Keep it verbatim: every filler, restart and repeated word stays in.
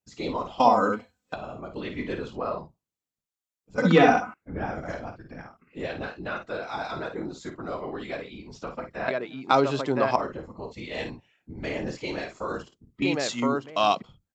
this game on hard. Um, I believe you did as well. Yeah. Yeah, okay. I knocked it down. Yeah, not not the. I, I'm not doing the supernova where you got to eat and stuff like that. You got to eat. And I was just like doing that. The hard difficulty, and man, this game at first beats you first. up.